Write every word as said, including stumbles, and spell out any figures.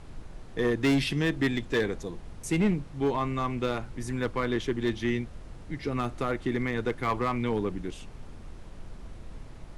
e, değişimi birlikte yaratalım. Senin bu anlamda bizimle paylaşabileceğin üç anahtar kelime ya da kavram ne olabilir?